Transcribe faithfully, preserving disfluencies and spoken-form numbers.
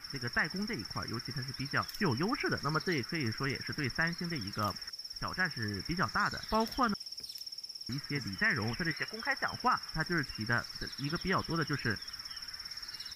这个代工这一块，尤其它是比较具有优势的。那么这也可以说也是对三星的一个挑战是比较大的。包括呢一些李在镕的这些公开讲话，他就是提的一个比较多的就是